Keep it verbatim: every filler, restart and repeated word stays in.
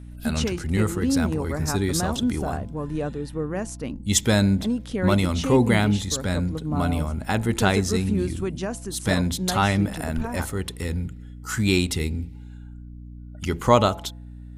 An entrepreneur, for example, or you consider yourself to be one. While the others were resting. You spend money on programs, you spend money on advertising, you spend time and effort in creating your product.